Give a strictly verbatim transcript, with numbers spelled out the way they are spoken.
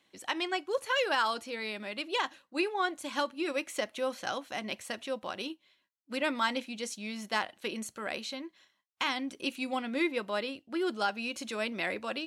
I mean, like, we'll tell you our ulterior motive. Yeah, we want to help you accept yourself and accept your body. We don't mind if you just use that for inspiration. And if you want to move your body, we would love you to join Merry Body.